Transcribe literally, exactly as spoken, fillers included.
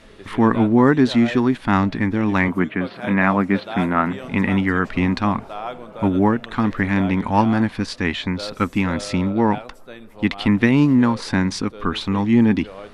for a word is usually found in their languages analogous to none in any European tongue, a word comprehending all manifestations of the unseen world, yet conveying no sense of personal unity.